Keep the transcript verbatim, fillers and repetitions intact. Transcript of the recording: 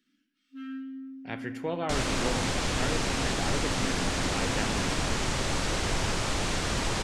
After twelve hours of work, I started to climb out of the canoe and slide down.